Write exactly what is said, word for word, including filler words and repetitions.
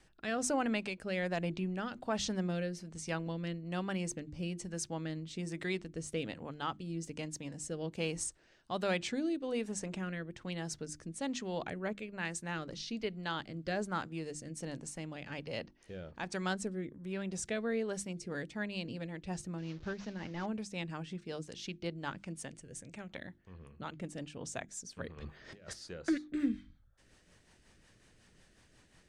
I also want to make it clear that I do not question the motives of this young woman. No money has been paid to this woman. She has agreed that the statement will not be used against me in the civil case. Although I truly believe this encounter between us was consensual, I recognize now that she did not and does not view this incident the same way I did. Yeah. After months of reviewing discovery, listening to her attorney, and even her testimony in person, I now understand how she feels that she did not consent to this encounter. Mm-hmm. Non-consensual sex is rape. Mm-hmm. Yes, yes.